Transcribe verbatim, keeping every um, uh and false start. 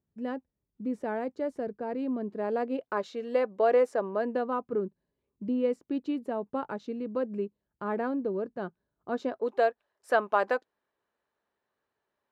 इस्लांत दिसाळ्याचे सरकारी मंत्र्यालागीं आशिल्ले बरे संबंद वापरून डीएसपीची जावपा आशिल्ली बदली आडावन दवरतां, अशें उतर संपादक